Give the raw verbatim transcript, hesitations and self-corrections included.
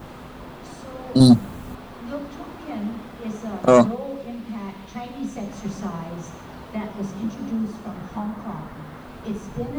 إمم. Yogtokgen is a آه. low-impact Chinese exercise that was introduced from Hong Kong. It's been